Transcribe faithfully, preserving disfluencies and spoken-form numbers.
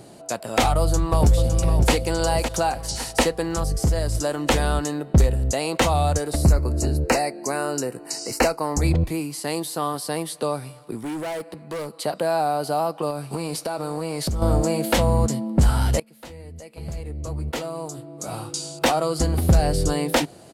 Got the autos in motion, yeah, ticking like clocks. Sipping on success, let them drown in the bitter. They ain't part of the circle, just background litter. They stuck on repeat, same song, same story. We rewrite the book, chapter ours, all glory. We ain't stopping, we ain't slowing, we ain't folding. Nah, they can fear it, they can hate it, but we glowing. Raw autos in the fast lane.